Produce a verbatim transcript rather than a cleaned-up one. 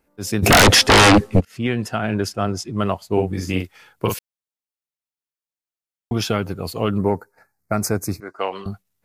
Es sind Leitstellen in vielen Teilen des Landes immer noch so, wie sie zugeschaltet aus Oldenburg. Ganz herzlich willkommen.